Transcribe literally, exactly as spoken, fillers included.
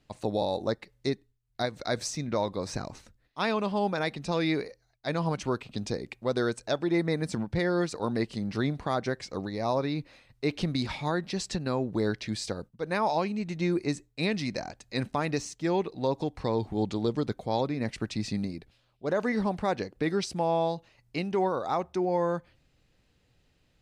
off the wall. Like it, I've I've seen it all go south. I own a home, and I can tell you, I know how much work it can take. Whether it's everyday maintenance and repairs or making dream projects a reality, it can be hard just to know where to start. But now all you need to do is Angie that and find a skilled local pro who will deliver the quality and expertise you need. Whatever your home project, big or small, indoor or outdoor,